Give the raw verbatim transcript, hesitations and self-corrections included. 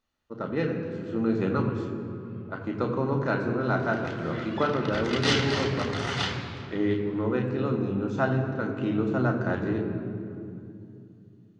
también. Entonces uno dice, no, pues aquí toca uno quedarse uno en la casa, pero aquí cuando ya uno llega a Europa, eh, uno ve que los niños salen tranquilos a la calle